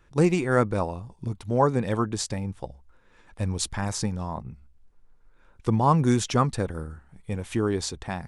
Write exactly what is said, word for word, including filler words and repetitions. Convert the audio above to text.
Lady Arabella looked more than ever disdainful, and was passing on. The mongoose jumped at her in a furious attack.